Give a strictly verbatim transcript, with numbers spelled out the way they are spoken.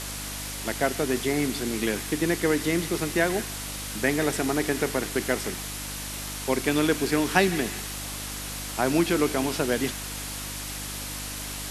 La carta de James en inglés. ¿Qué tiene que ver James con Santiago? Venga la semana que entra para explicárselo. ¿Por qué no le pusieron Jaime? Hay mucho de lo que vamos a ver.